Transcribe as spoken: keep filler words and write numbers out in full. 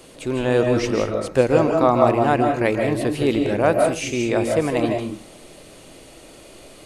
Acțiunile rușilor. Sperăm ca marinarii ucraineni să fie eliberați și asemenea